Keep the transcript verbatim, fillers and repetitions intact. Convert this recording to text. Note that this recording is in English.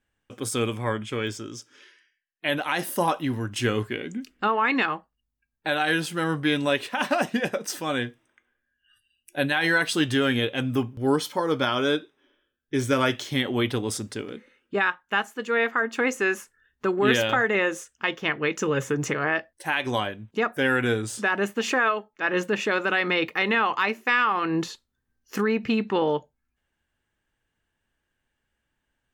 episode of Hard Choices. And I thought you were joking. Oh, I know. And I just remember being like, haha, yeah, that's funny. And now you're actually doing it. And the worst part about it is that I can't wait to listen to it. Yeah, that's the joy of Hard Choices. The worst yeah. part is I can't wait to listen to it. Tagline. Yep. There it is. That is the show. That is the show that I make. I know. I found three people